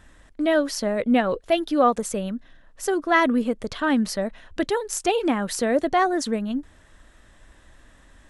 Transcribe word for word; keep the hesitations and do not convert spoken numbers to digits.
No, sir, no, thank you all the same. So glad we hit the time, sir, but don't stay now, sir, the bell is ringing.